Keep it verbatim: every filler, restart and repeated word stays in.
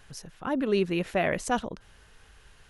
Joseph, I believe the affair is settled.